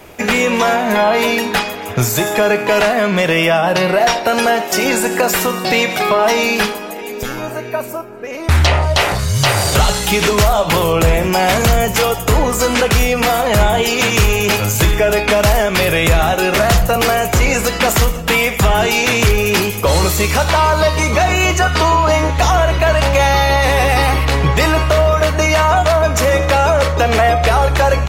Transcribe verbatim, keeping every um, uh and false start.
जिक्र करे मेरे यार रहता ना चीज का सुती पाई राखी दुआ बोले मैं जो तू जिंदगी में आई। जिक्र करे मेरे यार रहता ना चीज का सुती पाई। कौन सी खता लगी गई जो तू इनकार करके दिल तोड़ दिया मुझे का तन्ने प्यार करके।